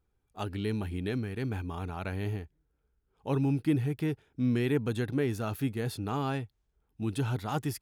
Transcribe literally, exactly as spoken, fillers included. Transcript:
اگلے مہینے میرے مہمان آ رہے ہیں، اور ممکن ہے کہ میرے بجٹ میں اضافی گیس نہ آئے۔ مجھے ہر رات اس